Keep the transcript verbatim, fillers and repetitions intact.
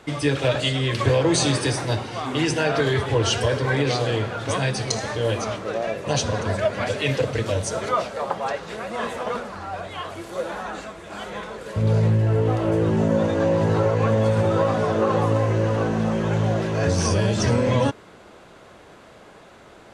Где-то и в Беларуси, естественно, и знают ее и в Польше. Поэтому, если знаете, как подпевать, наша проблема — это интерпретация.